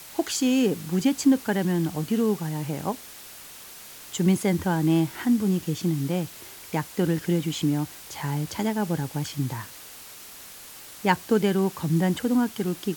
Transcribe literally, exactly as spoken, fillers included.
혹시 무제 취득 가려면 어디로 가야 해요? 주민센터 안에 한 분이 계시는데 약도를 그려주시며 잘 찾아가 보라고 하신다. 약도대로 검단 초등학교를 끼고